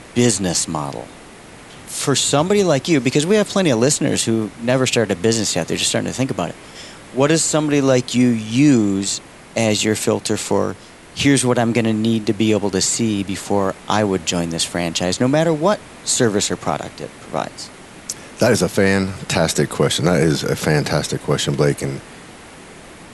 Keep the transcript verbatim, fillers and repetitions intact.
business model for somebody like you, because we have plenty of listeners who never started a business yet. They're just starting to think about it. What does somebody like you use as your filter for, here's what I'm going to need to be able to see before I would join this franchise, no matter what service or product it provides? That is a fantastic question. That is a fantastic question, Blake. And